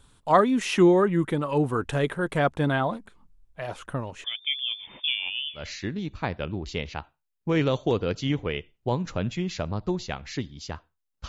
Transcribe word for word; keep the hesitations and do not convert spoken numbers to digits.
"Are you sure you can overtake her, Captain Alec?" asked Colonel Shaw. 了实力派的路线上，为了获得机会，王传君什么都想试一下。